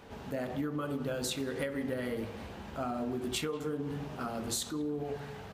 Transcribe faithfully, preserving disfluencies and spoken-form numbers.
that your money does here every day uh, with the children, uh, the school,